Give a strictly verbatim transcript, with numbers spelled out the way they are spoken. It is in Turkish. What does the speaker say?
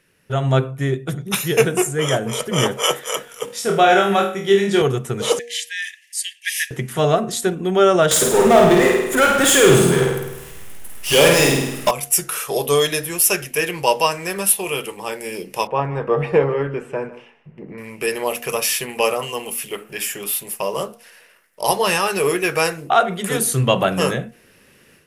bayram vakti bir ara size gelmiştim ya. İşte bayram vakti gelince orada tanıştık. İşte sohbet ettik falan. İşte numaralaştık. Ondan beri flörtleşiyoruz diyor. Yani artık o da öyle diyorsa giderim babaanneme sorarım. Hani babaanne böyle böyle sen m, benim arkadaşım Baran'la mı flörtleşiyorsun falan. Ama yani öyle ben Abi kötü... gidiyorsun babaannene.